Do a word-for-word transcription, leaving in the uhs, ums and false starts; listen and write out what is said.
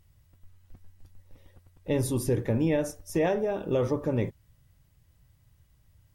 En sus cercanías se halla la Roca Negra.